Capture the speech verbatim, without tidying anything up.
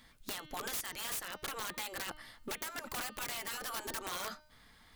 என் பொண்ணு சரியா சாப்பிட மாட்டேங்கிறா. விட்டமின் குறைபாடு ஏதாவது வந்துடுமா?